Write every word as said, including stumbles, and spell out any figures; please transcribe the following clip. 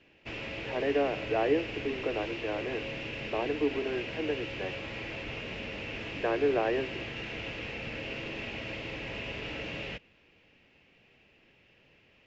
자네가 라이언스 부인과 나눈 대화는 많은 부분을 설명해주네. 나는 라이언스...